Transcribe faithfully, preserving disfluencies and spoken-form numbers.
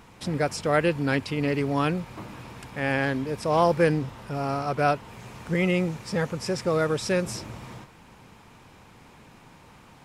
Got started in nineteen eighty-one, and it's all been uh, about greening San Francisco ever since.